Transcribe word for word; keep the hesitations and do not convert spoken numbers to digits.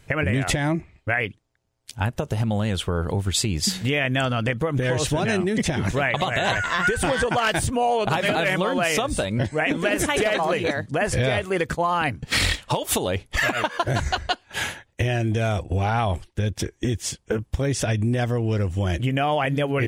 Himalaya. Newtown? Right. I thought the Himalayas were overseas. Yeah, no, no. They brought There's one now. in Newtown. right, right, right. This was a lot smaller than I've, the I've Himalayas. I've learned something. Right? Less deadly. Less yeah. deadly to climb. Hopefully. Right. And, uh, wow, that it's a place I never would have went. You know, I never would